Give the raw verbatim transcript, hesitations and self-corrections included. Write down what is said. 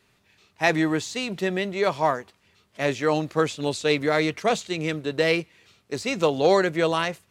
Have you received Him into your heart as your own personal Savior? Are you trusting Him today? Is He the Lord of your life?